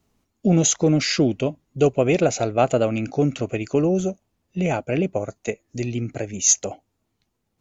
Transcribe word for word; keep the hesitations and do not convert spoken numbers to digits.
Uno sconosciuto, dopo averla salvata da un incontro pericoloso, le apre le porte dell'imprevisto.